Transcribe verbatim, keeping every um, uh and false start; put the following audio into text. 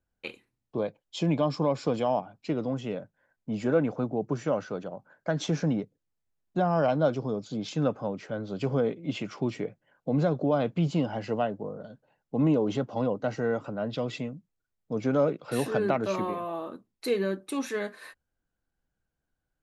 对，其实你刚说到社交啊，这个东西，你觉得你回国不需要社交，但其实你自然而然的就会有自己新的朋友圈子，就会一起出去。我们在国外毕竟还是外国人，我们有一些朋友，但是很难交心，我觉得很有很是大的区别。的，这个就是